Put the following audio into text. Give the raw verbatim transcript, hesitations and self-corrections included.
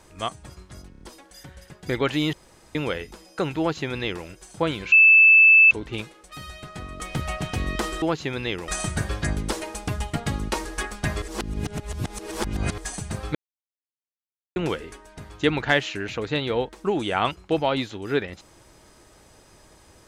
吗？美国之音经纬，更多新闻内容，欢迎收听。多新闻内容。经纬节目开始，首先由陆洋播报一组热点。